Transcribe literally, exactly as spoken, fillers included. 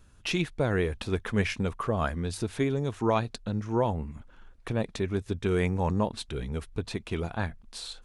Chief barrier to the commission of crime is the feeling of right and wrong, connected with the doing or not doing of particular acts.